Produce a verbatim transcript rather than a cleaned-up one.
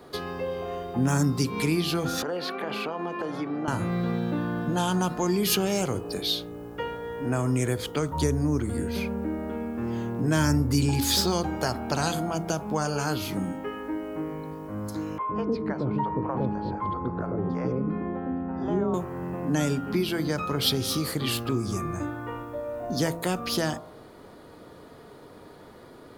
Να αντικρίζω φρέσκα σώματα γυμνά, να αναπολύσω έρωτες, να ονειρευτώ καινούριους, να αντιληφθώ τα πράγματα που αλλάζουν. Έτσι καθώς το πρόφτασα αυτό το καλοκαίρι, λέω να ελπίζω για προσεχή Χριστούγεννα, για κάποια